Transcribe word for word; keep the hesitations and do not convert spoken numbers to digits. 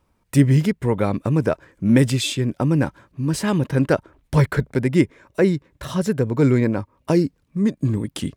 T. V. ꯒꯤ programme ꯑꯃꯗ magician ꯑꯃꯅ ꯃꯁꯥ ꯃꯊꯟꯇ ꯄꯥꯏꯈꯠꯄꯗꯒꯤ ꯑꯩ ꯊꯥꯖꯗꯕꯒ ꯂꯣꯏꯅꯅ ꯑꯩ ꯃꯤꯠ ꯅꯣꯏꯈꯤ ꯫